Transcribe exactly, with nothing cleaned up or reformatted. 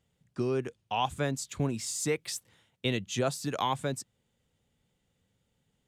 good offense, twenty-sixth in adjusted offense.